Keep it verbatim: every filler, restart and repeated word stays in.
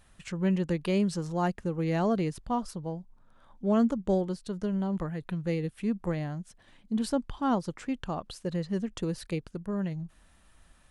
to render their games as like the reality as possible, one of the boldest of their number had conveyed a few brands into some piles of treetops that had hitherto escaped the burning.